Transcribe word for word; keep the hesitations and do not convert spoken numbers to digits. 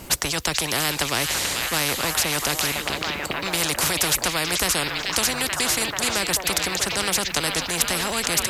jotakin ääntä vai, vai onko se jotakin mielikuvitusta vai mitä se on. Tosin nyt vissiin viimeaikaiset tutkimukset on osoittaneet, että niistä ihan oikeasti